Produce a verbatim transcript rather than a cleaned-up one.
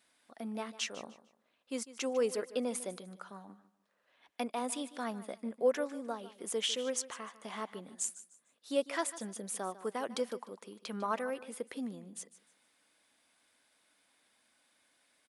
and natural. His joys are innocent and calm. And as he finds that an orderly life is the surest path to happiness, he accustoms himself without difficulty to moderate his opinions